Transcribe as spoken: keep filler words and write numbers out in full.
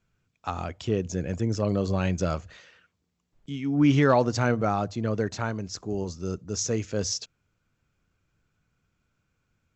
uh, kids and, and things along those lines of, you, we hear all the time about, you know, their time in schools, the, the safest